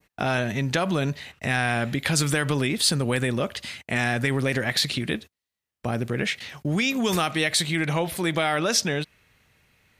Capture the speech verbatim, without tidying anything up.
uh, in Dublin uh, because of their beliefs and the way they looked. Uh, they were later executed by the British. We will not be executed, hopefully, by our listeners.